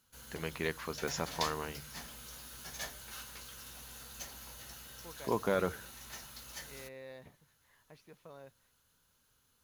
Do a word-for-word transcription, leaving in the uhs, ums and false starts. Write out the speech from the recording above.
Também queria que fosse dessa forma aí. Pô, cara. Pô, cara. É... Acho que eu ia falar...